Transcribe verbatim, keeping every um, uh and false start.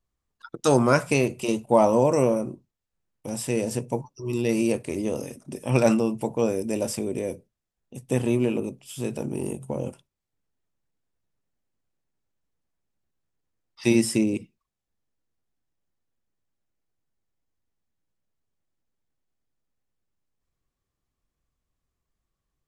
Harto más que, que Ecuador. Hace, hace poco también leí aquello de, de- hablando un poco de, de la seguridad. Es terrible lo que sucede también en Ecuador. Sí, sí.